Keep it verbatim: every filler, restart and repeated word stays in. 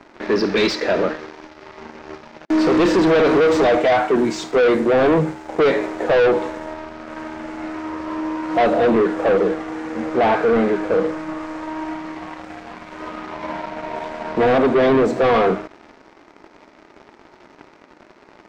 as a base color. So this is what it looks like after we spray one quick coat of undercoater, lacquer undercoater. Now the grain is gone.